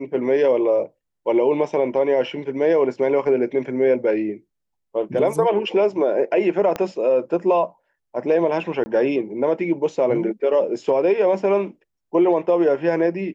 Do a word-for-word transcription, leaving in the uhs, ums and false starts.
في المية ولا ولا اقول مثلا تمنية وعشرين في المية والاسماعيلي واخد ال اتنين في المية الباقيين. فالكلام ده بالظبط. ملهوش لازمه. اي فرقه تص... تطلع هتلاقي ملهاش مشجعين. انما تيجي تبص على مم. انجلترا، السعوديه مثلا، كل منطقه بيبقى فيها نادي